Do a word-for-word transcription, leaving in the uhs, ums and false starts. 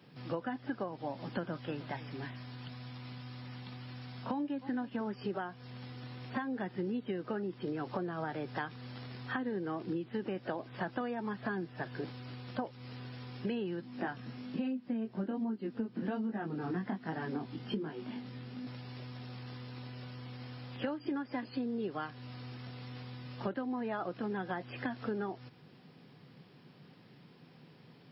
ごがつ号をお届けいたします。今月の表紙はさんがつにじゅうごにちに行われた春の水辺と里山散策と銘打った平成子ども塾プログラムの中からの一枚です。表紙の写真には子どもや大人が近くの